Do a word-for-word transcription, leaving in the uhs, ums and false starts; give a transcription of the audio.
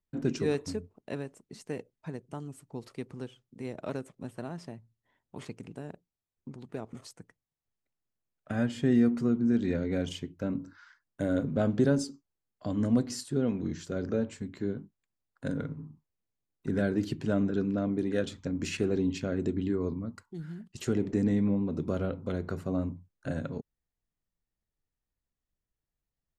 Da Videoyu çok var. açıp evet işte paletten nasıl koltuk yapılır diye aratıp mesela şey o şekilde bulup yapmıştık. Her şey yapılabilir ya gerçekten. Ee, ben biraz anlamak istiyorum bu işlerden çünkü e, ilerideki planlarımdan biri gerçekten bir şeyler inşa edebiliyor olmak. Hı hı. Hiç öyle bir deneyim olmadı. Bara, baraka falan e,